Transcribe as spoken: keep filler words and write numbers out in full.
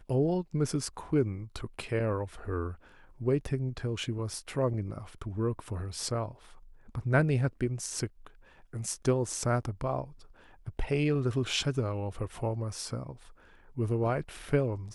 Old Missus Quinn took care of her, waiting till she was strong enough to work for herself. But Nanny had been sick, and still sat about, a pale little shadow of her former self, with a white film